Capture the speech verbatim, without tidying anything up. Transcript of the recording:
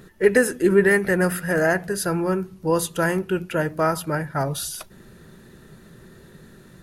It is evident enough that someone was trying to trespass my house.